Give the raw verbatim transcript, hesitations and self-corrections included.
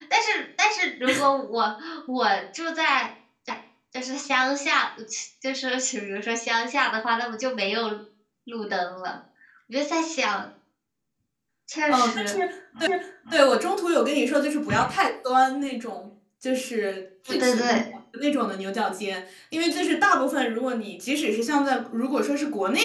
但是但是如果我我住在就是乡下，就是比如说乡下的话，那不就没有路灯了？我就在想，确实，哦、但是对对，我中途有跟你说，就是不要太端那种。就是对对对那种的牛角尖，因为就是大部分，如果你即使是像在如果说是国内